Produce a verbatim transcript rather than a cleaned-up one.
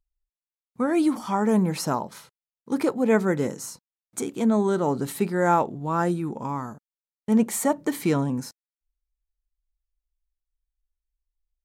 Where are you hard on yourself? Look at whatever it is. Dig in a little to figure out why you are. Then accept the feelings.